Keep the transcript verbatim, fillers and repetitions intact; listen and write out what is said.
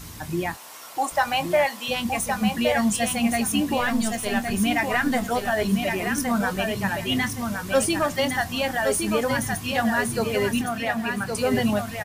Justamente el día en que se cumplieron sesenta y cinco años de la primera gran derrota del imperialismo en América Latina, los hijos de esta tierra decidieron asistir a un acto que devino reafirmación de nuestra